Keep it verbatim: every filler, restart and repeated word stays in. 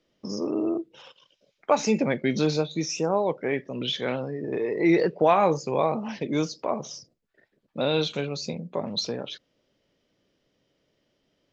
Mas, uh, pá, sim, também com a inteligência artificial, ok, estamos a chegar a, a, a quase lá, esse passo. Mas mesmo assim, pá, não sei, acho